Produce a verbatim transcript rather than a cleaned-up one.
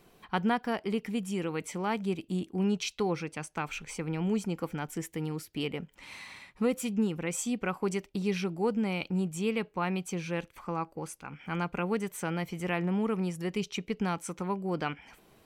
Однако ликвидировать лагерь и уничтожить оставшихся в нем узников нацисты не успели. В эти дни в России проходит ежегодная неделя памяти жертв Холокоста. Она проводится на федеральном уровне с две тысячи пятнадцатого года.